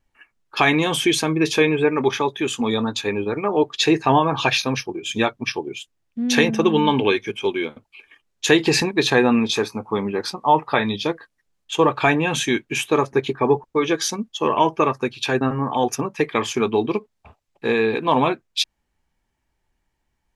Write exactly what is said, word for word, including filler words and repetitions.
Kaynayan suyu sen bir de çayın üzerine boşaltıyorsun, o yanan çayın üzerine. O çayı tamamen haşlamış oluyorsun, yakmış oluyorsun. Çayın tadı Hmm. bundan dolayı kötü oluyor. Çayı kesinlikle çaydanlığın içerisine koymayacaksın. Alt kaynayacak. Sonra kaynayan suyu üst taraftaki kaba koyacaksın. Sonra alt taraftaki çaydanlığın altını tekrar suyla doldurup e, normal